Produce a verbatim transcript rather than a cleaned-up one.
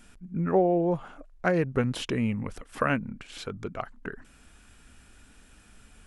"No, I had been staying with a friend," said the doctor.